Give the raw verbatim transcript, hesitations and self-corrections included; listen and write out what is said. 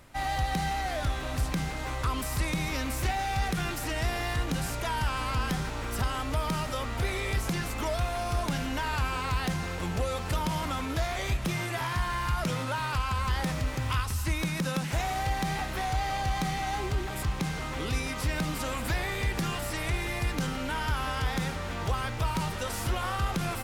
I'm seeing sevens in the sky. Time of the beast is growing nigh. We're gonna make it out alive. I see the heavens, legions of angels in the night. Wipe off the slumber.